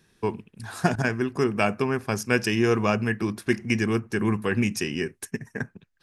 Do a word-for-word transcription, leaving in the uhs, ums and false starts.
तो बिल्कुल दांतों में फंसना चाहिए और बाद में टूथपिक की जरूरत जरूर पड़नी चाहिए।